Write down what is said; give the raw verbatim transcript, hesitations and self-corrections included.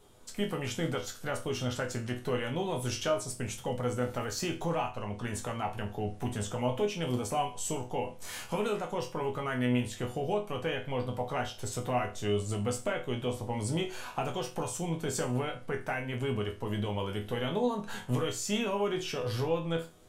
Такий помічник держсекретаря Сполучених Штатів Вікторія Нуланд зустрічалася з помічником президента Росії, куратором українського напрямку у путінському оточенні Владиславом Сурко. Говорили також про виконання Мінських угод, про те, як можна покращити ситуацію з безпекою, доступом ЗМІ, а також просунутися в питанні виборів, повідомили Вікторія Нуланд. В Росії говорять, що жодних